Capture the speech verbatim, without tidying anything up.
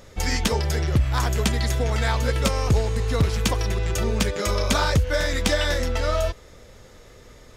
The go figure, I have no niggas pouring out liquor, all because you fucking with the rule, nigga. Life ain't a game, no.